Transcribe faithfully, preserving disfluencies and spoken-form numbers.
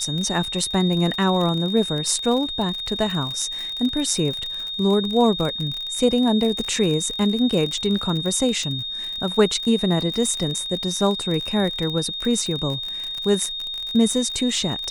Watsons, after spending an hour on the river, strolled back to the house and perceived Lord Warburton sitting under the trees and engaged in conversation, of which even at a distance the desultory character was appreciable, with Missus Touchett.